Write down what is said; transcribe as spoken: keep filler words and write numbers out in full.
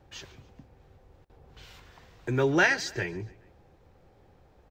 And the last thing